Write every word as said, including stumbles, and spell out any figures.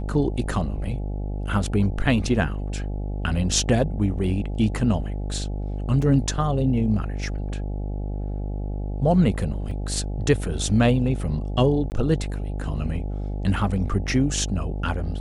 political economy has been painted out, and instead we read economics under entirely new management. Modern economics differs mainly from old political economy in having produced no Adam